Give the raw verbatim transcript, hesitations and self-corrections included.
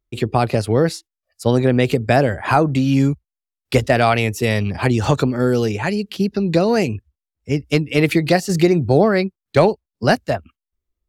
make your podcast worse. It's only going to make it better. How do you get that audience in? How do you hook them early? How do you keep them going? It, and, and if your guest is getting boring, don't let them.